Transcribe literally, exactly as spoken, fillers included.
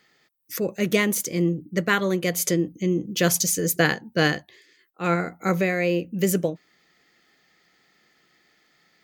for against in the battle against in, injustices that that are are very visible.